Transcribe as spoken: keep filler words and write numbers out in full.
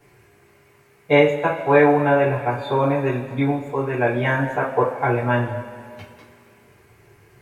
Esta fue una de las razones del triunfo de la Alianza por Alemania.